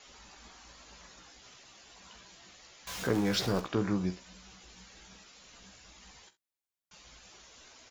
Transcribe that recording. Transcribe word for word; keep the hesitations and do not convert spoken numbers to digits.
Конечно, а кто любит?